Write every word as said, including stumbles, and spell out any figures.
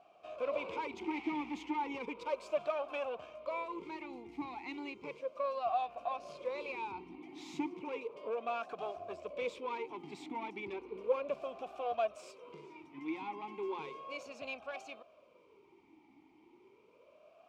It'll be Paige Greco of Australia who takes the gold medal. Gold medal for Emily Petricola of Australia. Simply remarkable is the best way of describing it. Wonderful performance. And we are underway. This is an impressive...